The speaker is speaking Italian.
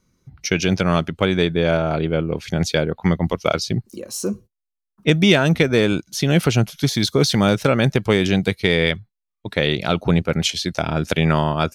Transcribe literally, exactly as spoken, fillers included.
cioè gente non ha più pallida idea a livello finanziario come comportarsi. Yes. E B anche del, sì, noi facciamo tutti questi discorsi, ma letteralmente poi è gente che, ok, alcuni per necessità, altri no, altri